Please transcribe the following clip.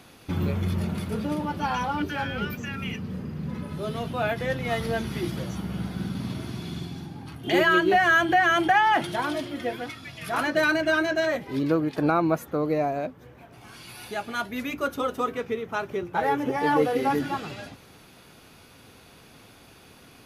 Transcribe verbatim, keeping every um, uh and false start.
दो बता आराम से अमित दोनों को हटे लिया वन पीस ए आंदे आंदे आंदे जाने पीछे से जाने दे आने दे आने दे। ये लोग इतना मस्त हो गया है कि अपना बीवी को छोड़ छोड़ के फ्री फायर खेलता है।